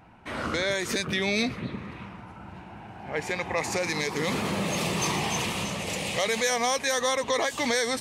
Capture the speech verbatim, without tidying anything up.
B R cento e um vai ser no procedimento, viu? Carimbei a nota e agora o couro vai comer, viu?